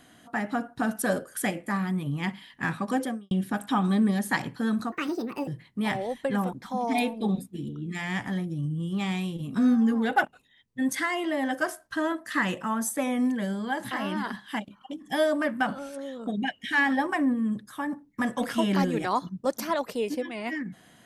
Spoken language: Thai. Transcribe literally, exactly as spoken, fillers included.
ไปพอพอเสิร์ฟใส่จานอย่างเงี้ยอ่าเขาก็จะมีฟักทองเนื้อเนื้อใส่เพิ่มเข้าไปให้เห็นว่าเออเนี่โอ้ยเราเป็นฝักทอให้งปรุงสีนะอะไรอย่างนี้ไงอือ่ามดูแล้วแบบมันใช่เลยแล้วก็เพิ่มไข่ออเซนหรือว่าไข่อ่าไข่เออมันแบเอบโหอแบบทานแล้วมันค่อนมันโอเคมันเข้ากันอยู่เนาะเลยอ่ะ รสชาติโอเคใช่ไหม